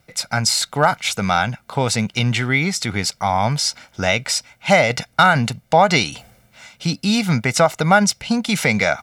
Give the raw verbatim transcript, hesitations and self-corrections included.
and scratched the man, causing injuries to his arms, legs, head, and body. He even bit off the man's pinky finger